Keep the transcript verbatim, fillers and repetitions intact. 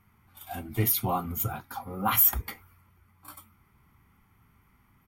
And this one's a classic.